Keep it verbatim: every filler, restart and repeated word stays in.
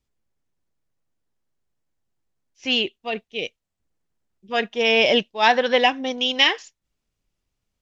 Sí, porque, porque el cuadro de las meninas